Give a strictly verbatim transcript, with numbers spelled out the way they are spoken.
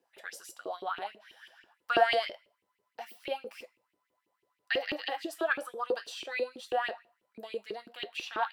choice is still alive. But I think, I, I just thought it was a little bit strange that they didn't get shot